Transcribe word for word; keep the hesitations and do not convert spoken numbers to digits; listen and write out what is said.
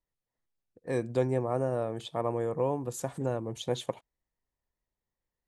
الدنيا معانا مش على ما يرام، بس احنا ما مشيناش في الحق.